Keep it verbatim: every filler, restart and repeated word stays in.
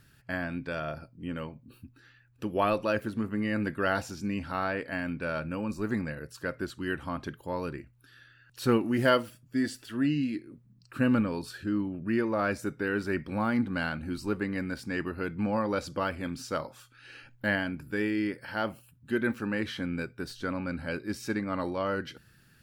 and, uh, you know, the wildlife is moving in, the grass is knee high, and uh, no one's living there. It's got this weird haunted quality. So we have these three criminals who realize that there's a blind man who's living in this neighborhood more or less by himself. And they have good information that this gentleman has, is sitting on a large